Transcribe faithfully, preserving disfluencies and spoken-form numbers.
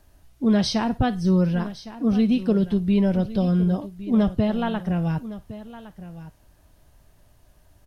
Una sciarpa azzurra, una sciarpa un ridicolo azzurra, tubino rotondo, ridicolo tubino una perla alla cravatta.